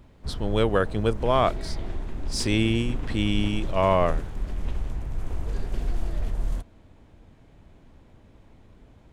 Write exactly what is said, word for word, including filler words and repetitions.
when we're working with blocks. C P R.